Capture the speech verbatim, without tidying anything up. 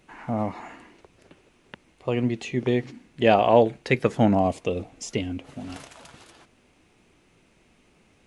Oh, probably gonna be too big. Yeah, I'll take the phone off the stand for now.